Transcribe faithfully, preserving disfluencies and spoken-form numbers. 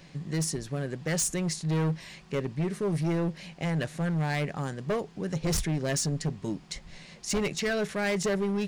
This is one of the best things to do. Get a beautiful view and a fun ride on the boat with a history lesson to boot. Scenic Chairlift rides every week